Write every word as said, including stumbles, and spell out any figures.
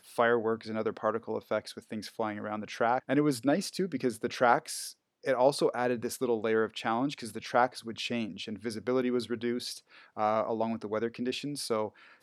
fireworks and other particle effects with things flying around the track. And it was nice too because the tracks, it also added this little layer of challenge because the tracks would change and visibility was reduced uh, along with the weather conditions. So